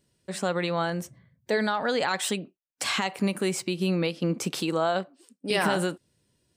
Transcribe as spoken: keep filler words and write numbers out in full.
celebrity ones, they're not really actually technically speaking making tequila yeah. because it's